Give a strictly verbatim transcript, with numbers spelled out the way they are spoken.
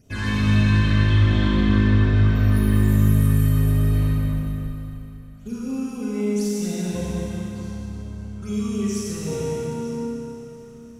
Who is there? Who is there?